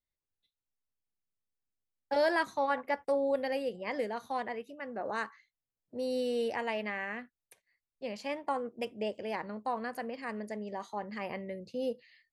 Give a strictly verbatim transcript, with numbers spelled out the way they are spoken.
เออละครการ์ตูนอะไรอย่างเงี้ยหรือละครอะไรที่มันแบบว่ามีอะไรนะอย่างเช่นตอนเด็กๆเลยอะน้องตองน่าจะไม่ทันมันจะมีละครไทยอันหนึ่งที่